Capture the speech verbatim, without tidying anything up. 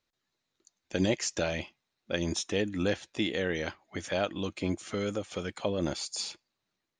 The next day, they instead left the area without looking further for the colonists.